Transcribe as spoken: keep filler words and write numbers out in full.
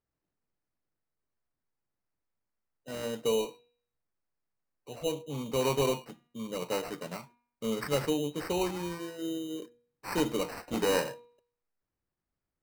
えーと、ほん、うん、ドロドロっていうのが正しいかな。うん、そう、そういうスープが好きで、